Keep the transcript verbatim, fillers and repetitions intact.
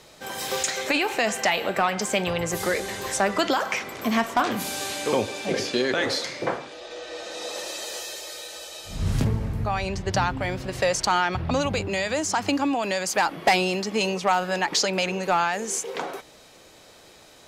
For your first date, we're going to send you in as a group. So good luck and have fun. Cool. Thanks. Thank you. Thanks. Going into the dark room for the first time, I'm a little bit nervous. I think I'm more nervous about banging into things rather than actually meeting the guys.